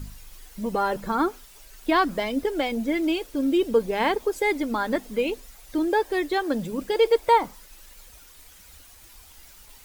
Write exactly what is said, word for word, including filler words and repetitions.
मुबारखां, क्या bank manager ने तुं'दी बगैर कुसै जमानत दे तुं'दा कर्जा मंजूर करी दित्ता ऐ?